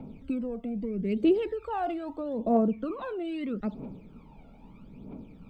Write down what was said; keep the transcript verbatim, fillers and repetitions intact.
की रोटी दे देती है भिखारियों को और तुम अमीर। अब